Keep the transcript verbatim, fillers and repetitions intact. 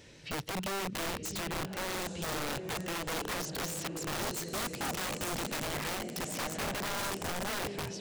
If you're thinking of great student therapy, but then wait was just six months, you can get into your head to see somebody in life.